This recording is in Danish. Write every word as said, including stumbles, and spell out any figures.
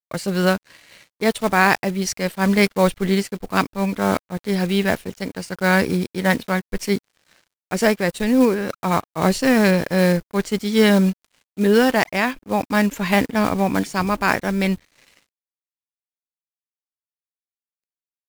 og så videre. Jeg tror bare, at vi skal fremlægge vores politiske programpunkter, og det har vi i hvert fald tænkt os at gøre i, i Dansk Folkeparti. Og så ikke være tyndhudet, og også øh, gå til de øh, møder, der er, hvor man forhandler og hvor man samarbejder, men